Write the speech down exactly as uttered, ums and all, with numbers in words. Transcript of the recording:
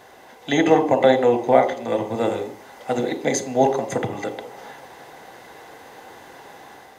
lead role பண்ணுற இன்னொரு குவாக்டர் வரும்போது அது அது it makes more comfortable that